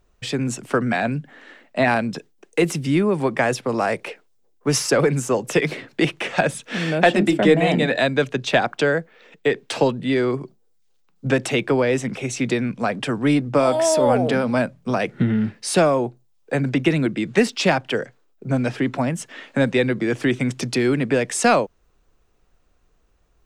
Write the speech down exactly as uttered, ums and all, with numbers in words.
for men. And its view of what guys were like was so insulting because Emotions at the beginning and end of the chapter, it told you the takeaways in case you didn't like to read books oh. or want to do it. Went like, mm-hmm. so, and the beginning would be this chapter, and then the three points, and at the end would be the three things to do, and it'd be like, so,